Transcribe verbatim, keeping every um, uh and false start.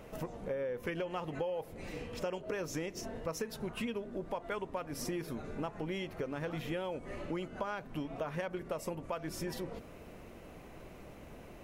é, Frei Leonardo Boff, estarão presentes para ser discutido o papel do Padre Cícero na política, na religião, o impacto da reabilitação do Padre Cícero